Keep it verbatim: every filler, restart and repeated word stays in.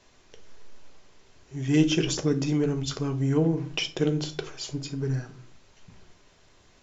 вечер с владимиром соловьевым четырнадцатого сентября